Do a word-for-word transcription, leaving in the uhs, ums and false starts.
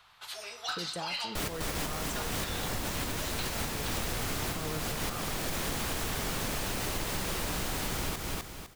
To adopt and enforce the laws of all of the